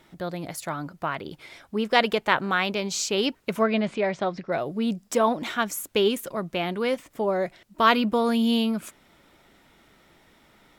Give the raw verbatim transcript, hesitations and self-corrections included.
building a strong body. We've got to get that mind in shape if we're going to see ourselves grow. We don't have space or bandwidth for body bullying,